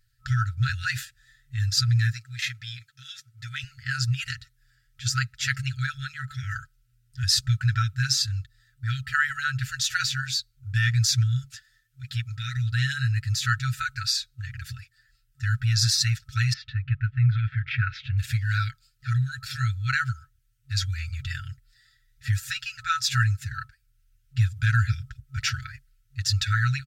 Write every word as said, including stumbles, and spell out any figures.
part of my life and something I think we should be all doing as needed. Just like checking the oil on your car. I've spoken about this, and we all carry around different stressors, big and small. We keep them bottled in, and it can start to affect us negatively. Therapy is a safe place to get the things off your chest and to figure out how to work through whatever is weighing you down. If you're thinking about starting therapy, give BetterHelp a try. It's entirely